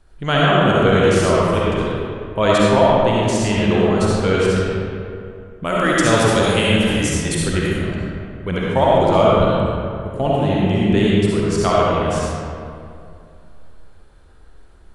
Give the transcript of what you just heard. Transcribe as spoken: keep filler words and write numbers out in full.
You may know when a bird is so afflicted by his crop being extended almost bursting. Mowbray tells of a hen faced this predicament. When the crop was over, a quantity of new beans were discovered in it.